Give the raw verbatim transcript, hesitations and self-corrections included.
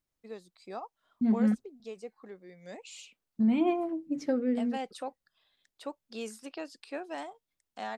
gözüküyor. Hı-hı. Orası bir gece kulübüymüş. Ne? Hiç haberim yok. Evet, çok çok gizli gözüküyor ve eğer